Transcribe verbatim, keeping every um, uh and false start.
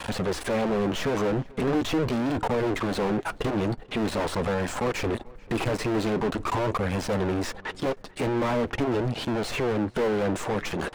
of his family and children, in which indeed, according to his own opinion, he was also very fortunate, because he was able to conquer his enemies, yet, in my opinion, he was herein very unfortunate.